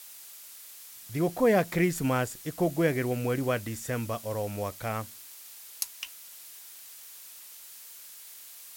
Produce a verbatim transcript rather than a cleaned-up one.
Thigũkũ ya Christmas ikũngũyagĩrwo mweri wa December oro mwaka.